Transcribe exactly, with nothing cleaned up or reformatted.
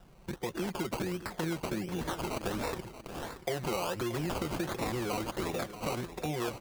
For each of the ten previous stations, overall the resources analyzed data from air